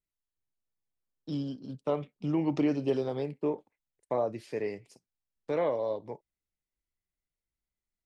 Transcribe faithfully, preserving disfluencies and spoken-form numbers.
Il il tan il lungo periodo di allenamento fa la differenza, però boh.